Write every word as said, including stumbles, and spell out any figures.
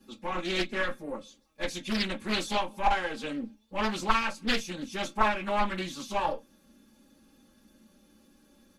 was part of the eighth Air Force, executing the pre-assault fires in one of his last missions just prior to Normandy's assault.